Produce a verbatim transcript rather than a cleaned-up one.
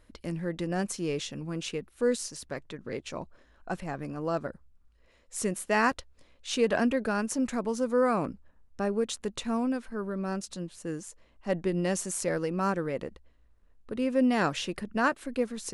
in her denunciation when she had first suspected Rachel of having a lover. Since that, she had undergone some troubles of her own, by which the tone of her remonstrances had been necessarily moderated. But even now she could not forgive herself